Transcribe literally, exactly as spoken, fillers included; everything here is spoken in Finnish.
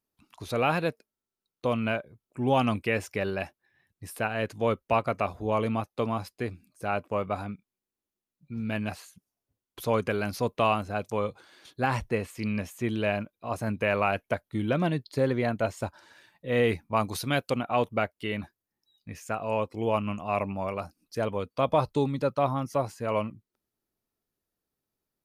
kun sä lähdet tonne luonnon keskelle, niin sä et voi pakata huolimattomasti, sä et voi vähän mennä soitellen sotaan, sä et voi lähteä sinne silleen asenteella, että kyllä mä nyt selviän tässä. Ei, vaan kun sä menet tonne Outbackiin, niin sä oot luonnon armoilla. Siellä voi tapahtua mitä tahansa, siellä on